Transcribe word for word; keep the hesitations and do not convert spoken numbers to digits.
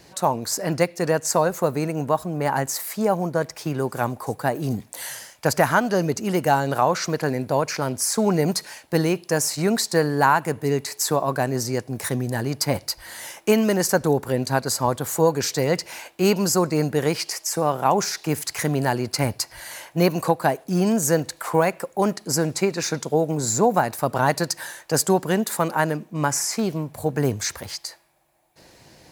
Tongs entdeckte der Zoll vor wenigen Wochen mehr als vierhundert Kilogramm Kokain. Dass der Handel mit illegalen Rauschmitteln in Deutschland zunimmt, belegt das jüngste Lagebild zur organisierten Kriminalität. Innenminister Dobrindt hat es heute vorgestellt, ebenso den Bericht zur Rauschgiftkriminalität. Neben Kokain sind Crack und synthetische Drogen so weit verbreitet, dass Dobrindt von einem massiven Problem spricht.